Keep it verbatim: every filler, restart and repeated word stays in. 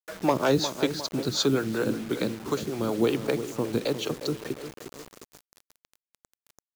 My eyes fixed on the cylinder and began pushing my way back from the edge of the pit.